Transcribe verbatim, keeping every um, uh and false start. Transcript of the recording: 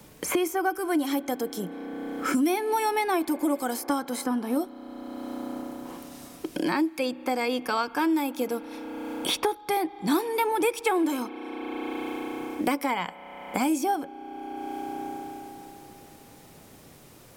吹奏楽部に入った時、譜面も読めないところからスタートしたんだよ。なんて言ったらいいかわかんないけど、人って何でもできちゃうんだよ。だから大丈夫。